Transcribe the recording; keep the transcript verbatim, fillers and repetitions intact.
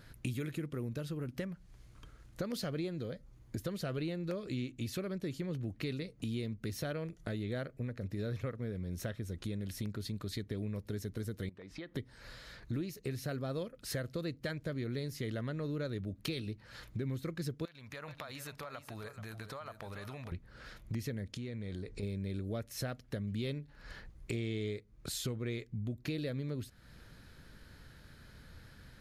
Y yo le quiero preguntar sobre el tema. Estamos abriendo, ¿eh? Estamos abriendo y, y solamente dijimos Bukele y empezaron a llegar una cantidad enorme de mensajes aquí en el cinco cinco siete uno, uno tres, uno tres tres siete. Luis, El Salvador se hartó de tanta violencia y la mano dura de Bukele demostró que se puede limpiar un país de toda la, pudre, de, de toda la podredumbre. Dicen aquí en el, en el WhatsApp también eh, sobre Bukele. A mí me gusta...